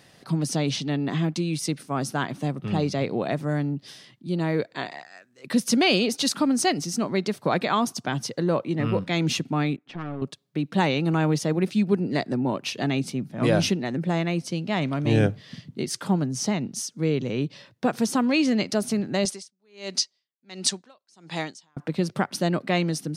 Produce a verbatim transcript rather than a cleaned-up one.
conversation, and how do you supervise that if they have a play date or whatever? And, you know, because uh, to me, it's just common sense. It's not very difficult. I get asked about it a lot, you know, mm. what games should my child be playing? And I always say, well, if you wouldn't let them watch an eighteen film, yeah. you shouldn't let them play an eighteen game. I mean, yeah. it's common sense, really. But for some reason, it does seem that there's this weird mental block some parents have, because perhaps they're not gamers themselves.